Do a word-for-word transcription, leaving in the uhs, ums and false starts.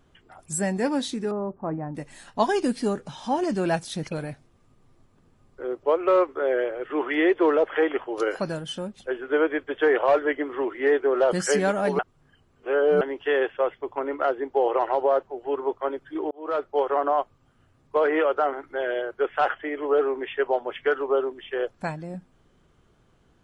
زنده باشید و پاینده. آقای دکتر، حال دولت چطوره؟ والا روحیه دولت خیلی خوبه، خدا رو شکر. اجازه بدید به جای حال بگیم روحیه دولت خیلی خوبه. همین که احساس بکنیم از این بحران ها باید عبور بکنیم. توی عبور از بحران ها گاهی آدم به سختی روبرو میشه، با مشکل روبرو میشه. بله.